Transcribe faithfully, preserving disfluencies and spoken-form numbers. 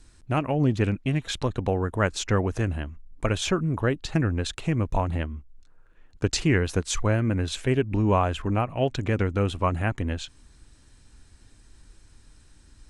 Not only did an inexplicable regret stir within him, but a certain great tenderness came upon him. The tears that swam in his faded blue eyes were not altogether those of unhappiness.